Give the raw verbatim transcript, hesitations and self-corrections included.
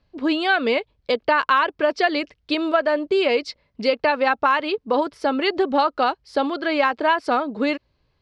भुइयाँमे एकटा आर प्रचलित किंवदन्ती अछि जे एकटा व्यापारी बहुत समृद्ध भऽ कऽ समुद्र यात्रासँ घुरि